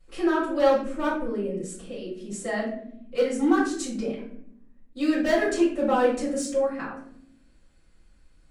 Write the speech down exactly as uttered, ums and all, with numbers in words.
"Cannot wail properly in this cave," he said. "It is much too damp. You had better take the body to the storehouse."